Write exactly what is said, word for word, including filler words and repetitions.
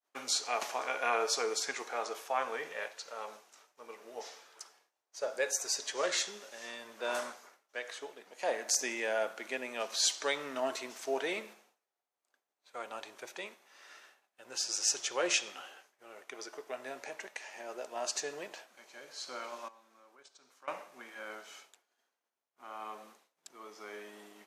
Uh, uh, so the Central Powers are finally at um, limited war. So that's the situation, and um, back shortly. Okay, it's the uh, beginning of spring nineteen fourteen, sorry, nineteen fifteen, and this is the situation. You want to give us a quick rundown, Patrick, how that last turn went? Okay, so on the Western Front we have, um, there was a